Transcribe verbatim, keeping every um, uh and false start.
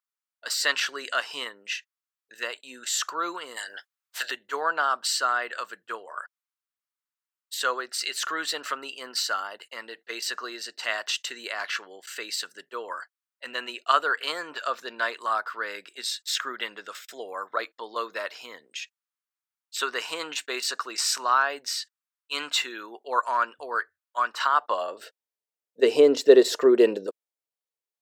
essentially a hinge that you screw in to the doorknob side of a door. So it's it screws in from the inside, and it basically is attached to the actual face of the door. And then the other end of the Nightlock rig is screwed into the floor right below that hinge. So the hinge basically slides into or on or on top of the hinge that is screwed into the